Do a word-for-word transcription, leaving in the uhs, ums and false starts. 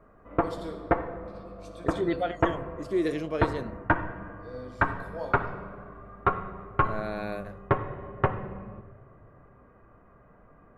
Moi, je te... te Est-ce qu'il est parisien? Est-ce qu'il est des régions parisiennes? euh, Je crois, oui. Euh...